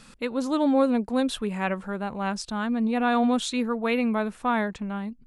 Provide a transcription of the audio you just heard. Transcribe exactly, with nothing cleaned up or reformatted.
It was little more than a glimpse we had of her that last time, and yet I almost see her waiting by the fire tonight.